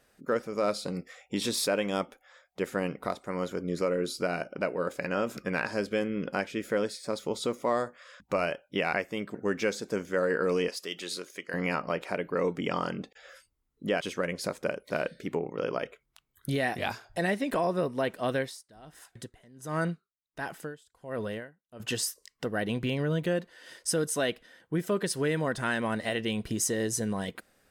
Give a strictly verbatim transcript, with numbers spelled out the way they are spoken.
growth with us, and he's just setting up different cross promos with newsletters that, that we're a fan of. And that has been actually fairly successful so far. But yeah, I think we're just at the very earliest stages of figuring out like how to grow beyond, yeah, just writing stuff that, that people really like. Yeah. Yeah. And I think all the like other stuff depends on that first core layer of just the writing being really good. So it's like we focus way more time on editing pieces and like